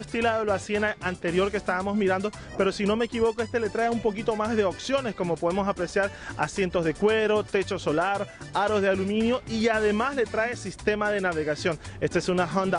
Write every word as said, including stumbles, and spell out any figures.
estilo la Siena anterior que estábamos mirando, pero si no me equivoco este le trae un poquito más de opciones, como podemos apreciar asientos de cuero, techo solar, aros de aluminio y además le trae sistema de navegación. Esta es una Honda